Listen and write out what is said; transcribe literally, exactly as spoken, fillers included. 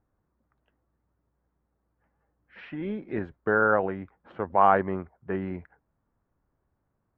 She is barely surviving the